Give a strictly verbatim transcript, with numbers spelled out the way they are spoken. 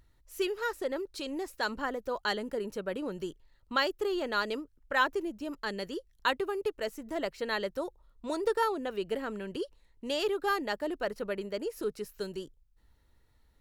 సింహాసనం చిన్న స్తంభాలతో అలంకరించబడి ఉంది, మైత్రేయ నాణెం ప్రాతినిధ్యం అన్నది అటువంటి ప్రసిద్ధ లక్షణాలతో ముందుగా ఉన్న విగ్రహం నుండి నేరుగా నకలు పరచబడిందని సూచిస్తుంది.